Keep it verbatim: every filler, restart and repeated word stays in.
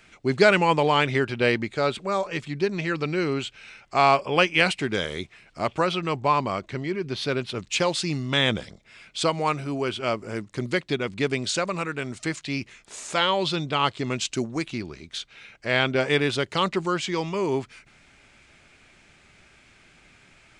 We've got him on the line here today because, well, if you didn't hear the news, uh, late yesterday, uh, President Obama commuted the sentence of Chelsea Manning, someone who was uh, convicted of giving seven hundred fifty thousand documents to WikiLeaks. And uh, it is a controversial move.